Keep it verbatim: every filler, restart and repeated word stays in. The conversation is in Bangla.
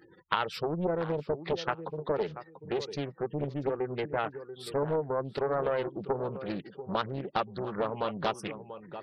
আর সৌদি আরবের পক্ষে স্বাক্ষর করেন দেশটির প্রতিনিধি দলের নেতা শ্রম মন্ত্রণালয়ের উপমন্ত্রী মাহির আব্দুল রহমান গাসিম।